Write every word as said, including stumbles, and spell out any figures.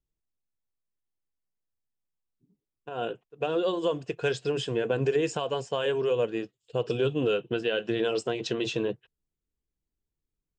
Ha, ben o zaman bir tık karıştırmışım ya. Ben direği sağdan sağa vuruyorlar diye hatırlıyordum da mesela direğin arasından geçirme işini.